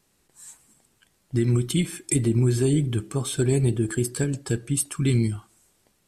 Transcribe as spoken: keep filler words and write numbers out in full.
Des motifs et des mosaïques de porcelaine et de cristal tapissent tous les murs.